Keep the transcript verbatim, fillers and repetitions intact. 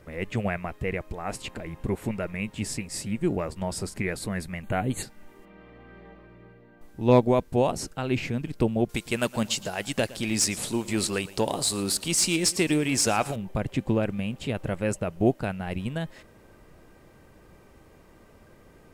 Médium é matéria plástica e profundamente sensível às nossas criações mentais. Logo após, Alexandre tomou pequena quantidade daqueles eflúvios leitosos que se exteriorizavam particularmente através da boca, narina